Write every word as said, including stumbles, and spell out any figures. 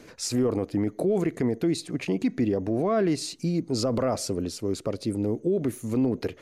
свернутыми ковриками. То есть ученики переобувались и забрасывали свою спортивную обувь внутрь